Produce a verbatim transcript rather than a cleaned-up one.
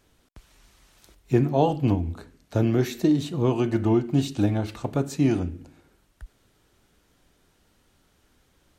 In Ordnung, dann möchte ich eure Geduld nicht länger strapazieren.